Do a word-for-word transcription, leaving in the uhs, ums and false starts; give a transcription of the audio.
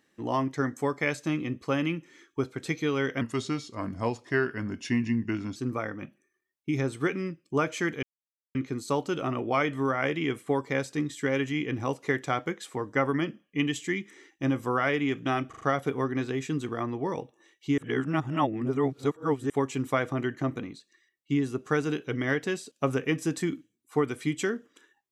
long-term forecasting and planning with particular emphasis on healthcare and the changing business environment. He has written, lectured, and consulted on a wide variety of forecasting, strategy, and healthcare topics for government, industry, and a variety of nonprofit organizations around the world. He is Fortune five hundred companies. He is the president emeritus of the Institute for the Future,